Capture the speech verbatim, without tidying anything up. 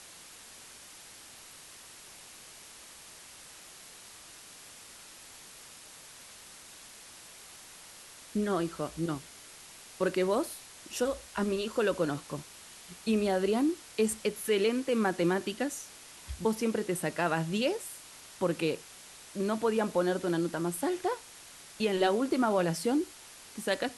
No, hijo, no. Porque vos, yo a mi hijo lo conozco. Y mi Adrián es excelente en matemáticas. Vos siempre te sacabas diez porque no podían ponerte una nota más alta. Y en la última evaluación te sacaste